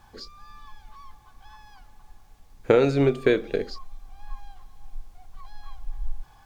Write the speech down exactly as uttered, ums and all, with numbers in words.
Hören Sie mit Fairplex.